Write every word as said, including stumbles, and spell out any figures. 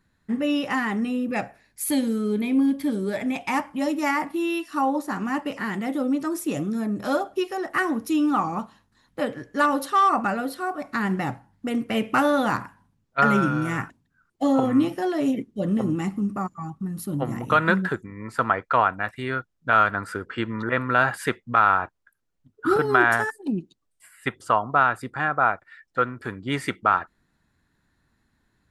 ไปอ่านในแบบสื่อในมือถือในแอปเยอะแยะที่เขาสามารถไปอ่านได้โดยไม่ต้องเสียเงินเออพี่ก็เลยอ้าวจริงเหรอแต่เราชอบอ่ะเราชอบไปอ่านแบบเป็นเปเปอร์อ่ะเอ่อะไรอย่างเงี้ยอเออผมนี่ก็เลยเหตุผลหนึ่งไหมคุณปอมันส่วนใหญ่ผมก็นึกถึงสมัยก่อนนะที่เอ่อหนังสือพิมพ์เล่มละสิบบาทอืมขึ้นมาใช่สิบสองบาทสิบห้าบาทจนถึงยี่สิบบาท